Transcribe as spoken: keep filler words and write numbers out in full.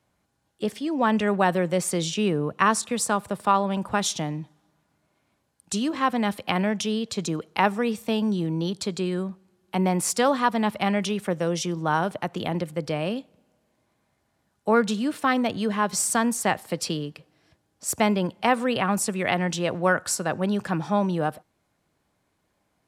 If you wonder whether this is you, ask yourself the following question. Do you have enough energy to do everything you need to do and then still have enough energy for those you love at the end of the day? Or do you find that you have sunset fatigue, spending every ounce of your energy at work so that when you come home you have